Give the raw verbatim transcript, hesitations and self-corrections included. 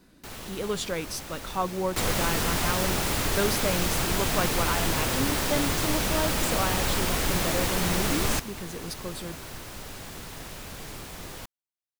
He illustrates like Hogwarts or Diagon Alley. Those things look like what I imagined them to look like, so I actually liked them better than the movies because it was closer